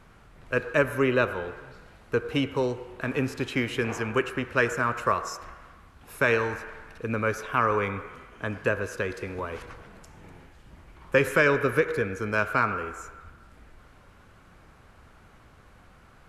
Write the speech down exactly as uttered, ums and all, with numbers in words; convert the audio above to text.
At every level, the people and institutions in which we place our trust failed in the most harrowing and devastating way. They failed the victims and their families.